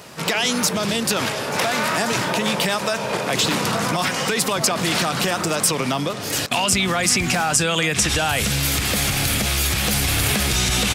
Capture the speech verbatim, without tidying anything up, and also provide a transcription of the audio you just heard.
Gains momentum. Bang, how many, can you count that? Actually, my, these blokes up here can't count to that sort of number. Aussie racing cars earlier today.